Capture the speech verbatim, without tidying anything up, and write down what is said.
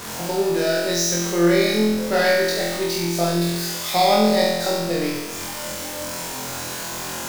Holder is the Korean private equity fund Han and Company.